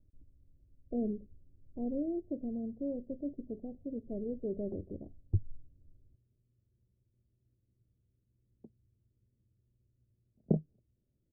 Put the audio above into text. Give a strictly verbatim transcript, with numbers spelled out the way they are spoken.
ال برای شکمانچه سه تا کیف کفش روسری جدا بگیرم.